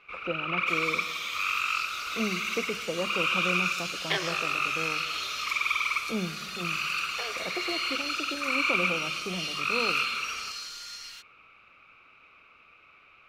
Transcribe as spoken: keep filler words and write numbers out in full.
苦はなく、うん、出てきたやつを食べましたって感じだったんだけど、うんうん、私は基本的に味噌の方が好きなんだけど、